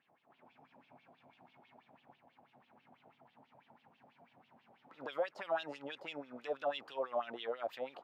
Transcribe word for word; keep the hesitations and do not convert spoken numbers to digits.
The veteran is new team definitely tall around here, I think.